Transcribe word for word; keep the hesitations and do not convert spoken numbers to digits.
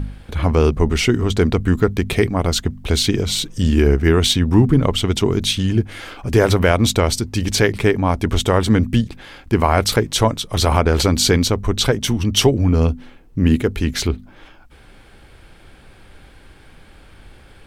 har været på besøg hos dem, der bygger det kamera, der skal placeres i uh, Vera C. Rubin-observatoriet i Chile. Og det er altså verdens største digitalkamera. Det er på størrelse med en bil. Det vejer tre tons, og så har det altså en sensor på tre tusind to hundrede megapixel.